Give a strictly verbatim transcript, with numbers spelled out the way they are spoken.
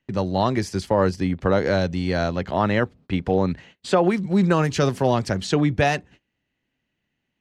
the longest as far as the product, uh, the uh, like on air people, and so we've we've known each other for a long time. So we bet